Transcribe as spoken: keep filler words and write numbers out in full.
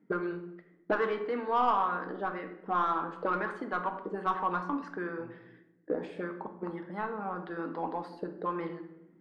Hem, la vérité, moi, heu, j'avais pas je te remercie d'avoir toutes ces informations parce que, heu, je comprenais rien de dans dans ce domaine.